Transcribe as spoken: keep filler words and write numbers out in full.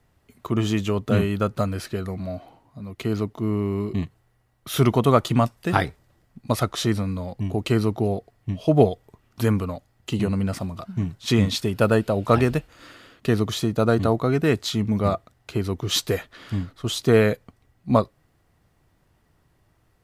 苦しい状態だったんですけれども、うん、あの継続することが決まって、うん、はいまあ、昨シーズンのこう継続をほぼ全部の企業の皆様が支援していただいたおかげで、うんはい、継続していただいたおかげでチームが継続して、うん、そして、まあ、